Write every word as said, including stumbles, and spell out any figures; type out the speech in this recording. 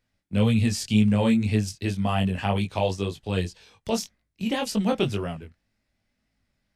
knowing his scheme, knowing his his mind and how he calls those plays. Plus, he'd have some weapons around him.